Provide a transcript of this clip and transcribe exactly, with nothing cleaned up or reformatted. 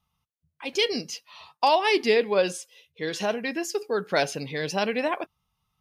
I didn't. All I did was, here's how to do this with WordPress, and here's how to do that with